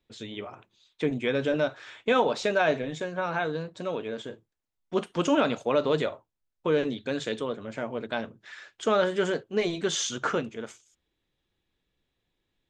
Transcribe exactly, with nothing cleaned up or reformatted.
之一吧。就你觉得真的，因为我现在人生上还有真真的，我觉得是不不重要，你活了多久，或者你跟谁做了什么事儿，或者干什么，重要的是就是那一个时刻，你觉得